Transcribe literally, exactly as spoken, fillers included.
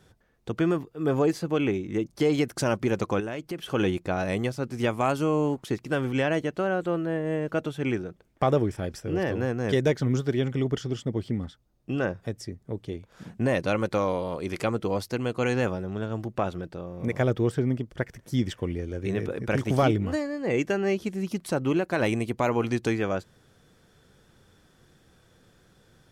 Το οποίο με, με βοήθησε πολύ. Και γιατί ξαναπήρα το κολλάι και ψυχολογικά. Ένιωθα ότι διαβάζω, ξέρεις, κοίτα βιβλιαράκια τώρα των ε, κάτω σελίδων. Πάντα βοηθάει, πιστεύω. Ναι, αυτό. Ναι, ναι. Και εντάξει, νομίζω ότι ταιριάζουν και λίγο περισσότερο στην εποχή μας. Ναι. Έτσι, οκ. Okay. Ναι, τώρα με το, ειδικά με το Όστερ με κοροϊδεύανε. Μου λέγανε πού πας με το. Ναι, καλά, του Όστερ είναι και πρακτική δυσκολία. Δηλαδή. Είναι ε, πρακτική. Ναι, ναι, ναι. Ήταν, είχε τη δική του τσαντούλα. Καλά, είναι και πάρα πολύ. Το έχει διαβάσει.